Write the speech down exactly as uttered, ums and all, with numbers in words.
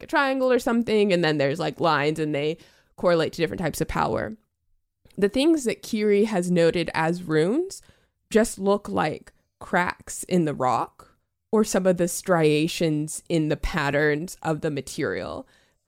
a triangle or something, and then there's like lines and they correlate to different types of power. The things that Kiri has noted as runes just look like cracks in the rock or some of the striations in the patterns of the material.